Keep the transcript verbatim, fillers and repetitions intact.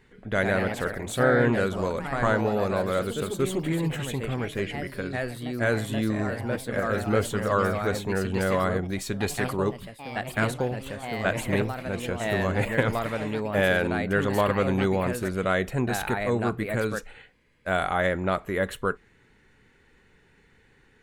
dynamics are concerned, as well as primal and all that other stuff. So this will be an interesting conversation because, as you, as you, as most of our, as most of our listeners know, I am the sadistic rope asshole. That's me. That's just who I am. And there's a lot of other nuances that I tend to skip over because uh, I am not the expert.